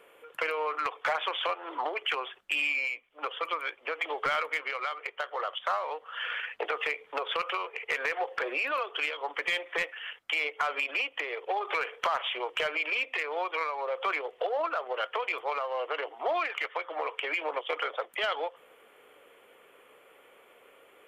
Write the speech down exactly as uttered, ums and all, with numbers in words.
pero los casos son muchos y nosotros, yo tengo claro que el Biolab está colapsado, entonces nosotros le hemos pedido a la autoridad competente que habilite otro espacio, que habilite otro laboratorio, o laboratorios, o laboratorios móviles, que fue como los que vimos nosotros en Santiago,